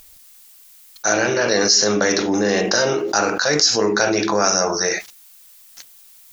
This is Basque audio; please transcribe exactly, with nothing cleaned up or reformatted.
Haranaren zenbait guneetan harkaitz bolkanikoa daude.